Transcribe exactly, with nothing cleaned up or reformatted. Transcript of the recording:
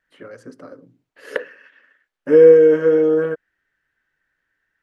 Sur R S S, tu as raison. Heu